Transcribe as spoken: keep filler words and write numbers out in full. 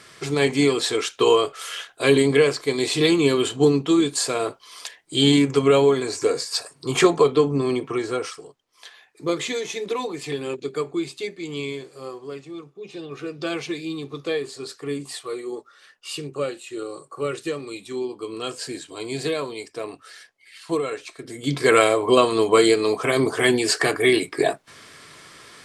надеялся, что ленинградское население взбунтуется и добровольно сдастся. Ничего подобного не произошло. Вообще очень трогательно, до какой степени Владимир Путин уже даже и не пытается скрыть свою симпатию к вождям и идеологам нацизма. Не зря у них там фуражечка-то Гитлера в главном военном храме хранится как реликвия.